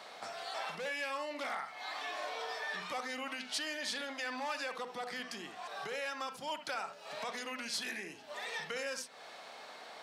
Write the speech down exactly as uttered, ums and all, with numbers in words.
Bei ya unga mpaka irudi chini shilingi mia moja kwa pakiti. Bei ya mafuta mpaka irudi chini. Bei